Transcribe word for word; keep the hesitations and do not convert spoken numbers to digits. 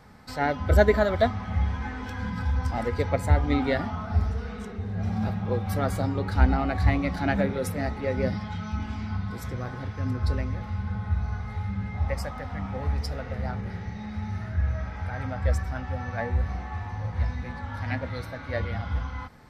प्रसाद प्रसाद दिखा दो बेटा। हाँ देखिए प्रसाद मिल गया है। अब थोड़ा सा हम लोग खाना वाना खाएंगे, खाना का भी व्यवस्था यहाँ किया गया है। उसके बाद घर पे हम लोग चलेंगे। देख सकते हैं फ्रेंड, बहुत अच्छा लग रहा है यहाँ पे। काली माँ के स्थान पे हम लोग आए हुए हैं और यहाँ पे खाना का व्यवस्था किया गया यहाँ पे।